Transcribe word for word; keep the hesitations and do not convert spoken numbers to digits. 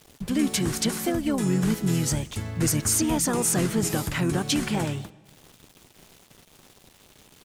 Bluetooth to fill your room with music. Visit c s l sofas dot co dot u k.